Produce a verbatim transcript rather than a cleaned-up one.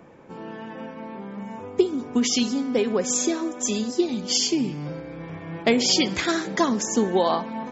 并不是因为我消极厌世，而是他告诉我